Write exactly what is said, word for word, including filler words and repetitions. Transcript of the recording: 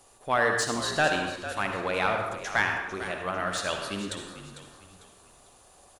required some study to find a way out of the trap we had run ourselves into.